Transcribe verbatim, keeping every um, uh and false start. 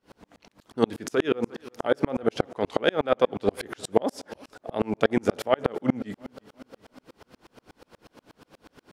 notifizieren, als man nämlich kontrollieren hat, ob das wirklich so was. Und da gehen sie halt weiter und die